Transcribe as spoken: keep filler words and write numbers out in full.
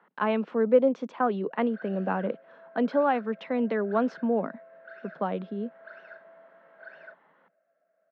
I am forbidden to tell you anything about it until I have returned there once more," replied he.